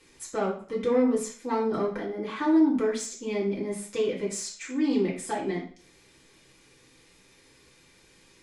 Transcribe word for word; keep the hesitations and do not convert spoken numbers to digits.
spoke, the door was flung open, and Helen burst in in a state of extreme excitement.